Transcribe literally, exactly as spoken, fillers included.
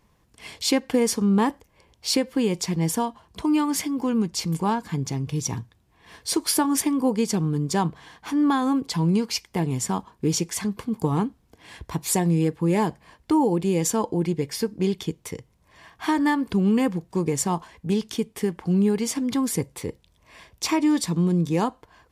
셰프의 손맛, 셰프 예찬에서 통영 생굴무침과 간장게장, 숙성 생고기 전문점 한마음 정육식당에서 외식 상품권, 밥상 위의 보약 또 오리에서 오리백숙 밀키트, 하남 동래복국에서 밀키트 복요리 삼 종 세트, 차류 전문기업